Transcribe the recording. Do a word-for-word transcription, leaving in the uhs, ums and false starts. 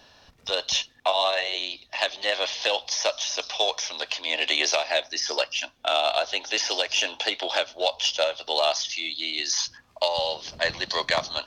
that I have never felt such support from the community as I have this election. Uh, I think this election, people have watched over the last few years of a Liberal government